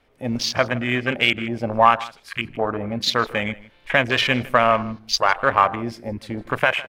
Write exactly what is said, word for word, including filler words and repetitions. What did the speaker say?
in the seventies and eighties and watched skateboarding and surfing transition from slacker hobbies into profession.